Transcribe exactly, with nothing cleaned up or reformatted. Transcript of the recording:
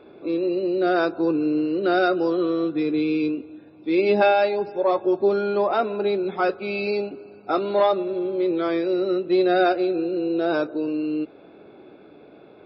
إنا كنا منذرين فيها يفرق كل أمر حكيم أمرا من عندنا إنا كنا